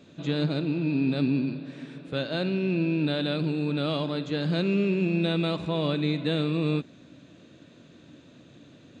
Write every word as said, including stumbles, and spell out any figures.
جهنم فأن له نار جهنم خالدا